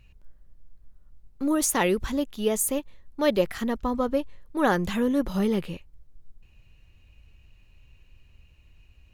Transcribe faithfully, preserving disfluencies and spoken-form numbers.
মোৰ চাৰিওফালে কি আছে মই দেখা নাপাওঁ বাবে মোৰ আন্ধাৰলৈ ভয় লাগে।